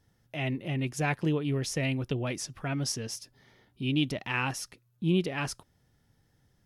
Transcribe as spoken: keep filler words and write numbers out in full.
And and exactly what you were saying with the white supremacist, you need to ask, you need to ask,